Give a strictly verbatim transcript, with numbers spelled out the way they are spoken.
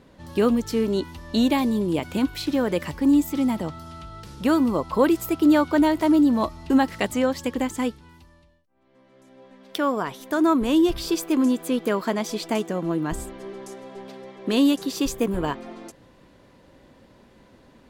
業務中に e ラーニングや添付資料で確認するなど、業務を効率的に行うためにもうまく活用してください。今日は人の免疫システムについてお話ししたいと思います。免疫システムは